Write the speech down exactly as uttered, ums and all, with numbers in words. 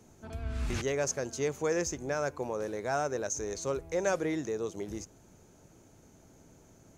Villegas Canché fue designada como delegada de la Sede Sol en abril de dos mil diecisiete.